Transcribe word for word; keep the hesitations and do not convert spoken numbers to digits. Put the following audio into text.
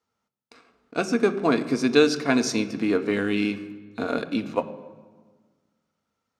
That's a good point because it does kind of seem to be a very uh, evol-